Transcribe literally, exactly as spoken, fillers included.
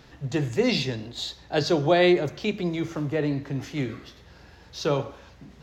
divisions as a way of keeping you from getting confused. So